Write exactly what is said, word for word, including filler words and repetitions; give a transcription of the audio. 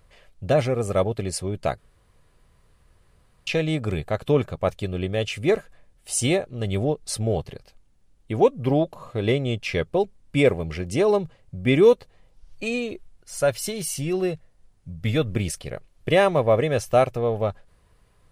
даже разработали свою тактику. В начале игры, как только подкинули мяч вверх, все на него смотрят. И вот друг Ленни Чеппел первым же делом берет и со всей силы бьет Брискера. Прямо во время стартового